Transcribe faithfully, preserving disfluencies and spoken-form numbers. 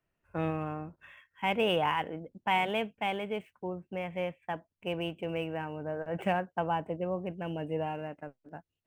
हाँ। अरे यार, पहले पहले जो स्कूल्स में ऐसे सबके बीच में एग्जाम होता था, अच्छा सब आते थे, वो कितना मजेदार रहता था।